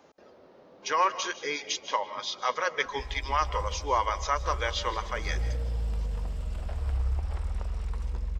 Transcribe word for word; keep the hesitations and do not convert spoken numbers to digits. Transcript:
George H. Thomas avrebbe continuato la sua avanzata verso Lafayette.